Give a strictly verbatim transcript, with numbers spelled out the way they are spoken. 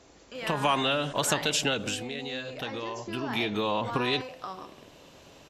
Ostateczne brzmienie tego drugiego projektu